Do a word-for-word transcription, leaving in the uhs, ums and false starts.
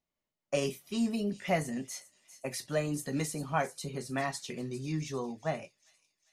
A thieving peasant explains the missing heart to his master in the usual way.